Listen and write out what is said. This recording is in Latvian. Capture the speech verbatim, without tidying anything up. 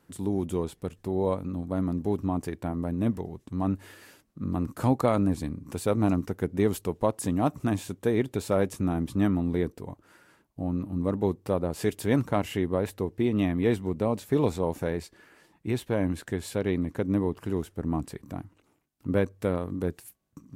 lūdzos par to, nu, vai man būt mācītājiem vai nebūt. Man, man kaut kā, nezinu, tas apmēram tā, ka Dievs to paciņu atnesa, te ir tas aicinājums ņem un lieto. Un, un varbūt tādā sirds vienkāršībā es to pieņēmu, ja es būtu daudz filozofējis, iespējams, ka es arī nekad nebūtu kļūst par mācītāju. Bet, bet